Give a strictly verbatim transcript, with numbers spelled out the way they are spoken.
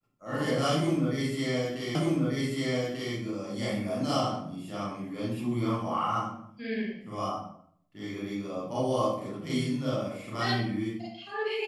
而且他用的这些这用的这些这个演员呢，你像袁秋、袁华，嗯，是吧？这个这个，包括给他配音的石斑鱼，他的配